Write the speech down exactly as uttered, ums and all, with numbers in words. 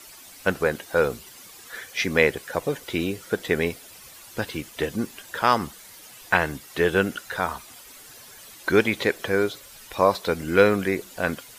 and went home. She made a cup of tea for Timmy, but he didn't come, and didn't come. Goody Tiptoes passed a lonely and